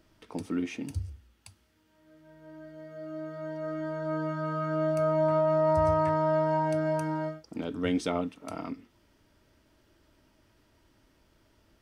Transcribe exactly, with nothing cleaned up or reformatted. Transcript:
the convolution. And that rings out um,